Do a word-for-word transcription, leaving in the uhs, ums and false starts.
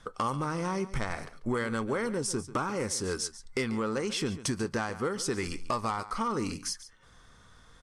On my iPad, where an awareness of biases in relation to the diversity of our colleagues